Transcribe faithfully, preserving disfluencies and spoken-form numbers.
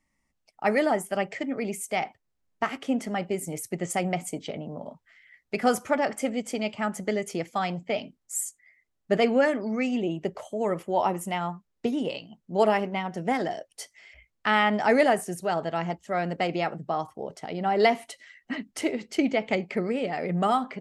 I realized that I couldn't really step back into my business with the same message anymore, because productivity and accountability are fine things, but they weren't really the core of what I was now being, what I had now developed. And I realized as well that I had thrown the baby out with the bathwater. You know, I left two, two decade career in marketing